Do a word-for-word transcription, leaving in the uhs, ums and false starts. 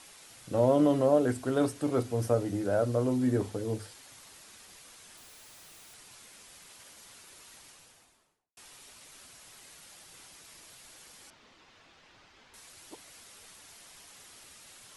No, no, no, la escuela es tu responsabilidad, no los videojuegos.